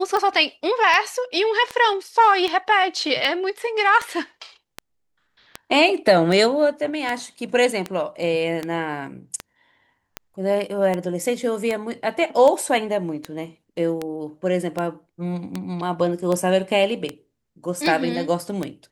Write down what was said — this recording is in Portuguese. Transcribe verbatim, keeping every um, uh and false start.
música só tem um verso e um refrão só, e repete. É muito sem graça. É, então, eu também acho que, por exemplo, ó, é, na, quando eu era adolescente, eu ouvia muito, até ouço ainda muito, né? Eu, por exemplo, a- um- uma banda que eu gostava era o K L B. Gostava, ainda Uhum. gosto muito.